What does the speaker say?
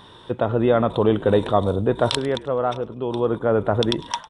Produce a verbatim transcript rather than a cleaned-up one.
தகுதியான தொழில் கிடைக்காமல் இருந்து தகுதியற்றவராக இருந்து ஒருவருக்கு அது தகுதி